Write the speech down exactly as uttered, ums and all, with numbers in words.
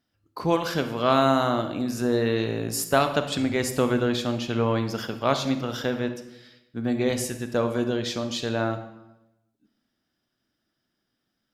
כל חברה, אם זה סטארט-אפ שמגייס את העובד הראשון שלו, אם זה חברה שמתרחבת ומגייסת את העובד הראשון שלה,